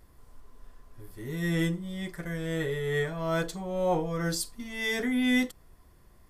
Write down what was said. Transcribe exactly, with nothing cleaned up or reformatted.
Veni Creator Spiritus